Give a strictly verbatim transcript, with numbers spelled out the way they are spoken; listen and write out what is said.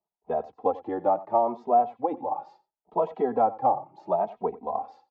That's plushcare.com slash weight loss. plushcare.com slash weight loss.